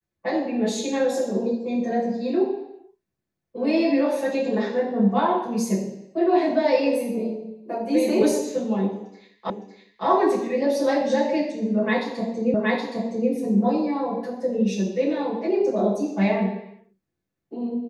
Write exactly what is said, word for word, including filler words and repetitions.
حلو، بيمشيها مثلا نقول اتنين تلاتة كيلو، وبيروح فاكك اللحمات من بعض ويسيبها. كل واحد بقى ايه زي ايه طب دي سيف؟ بيتبسط في الميه. اه ما انت بتبقي لابسه لايف جاكيت، وبيبقى معاكي كابتنين بيبقى معاكي كابتنين في الميه، والكابتن اللي يشدنا، والدنيا بتبقى لطيفه يعني. مم.